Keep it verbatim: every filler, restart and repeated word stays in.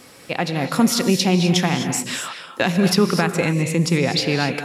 I don't know, constantly changing trends. We talk about it in this interview, actually, like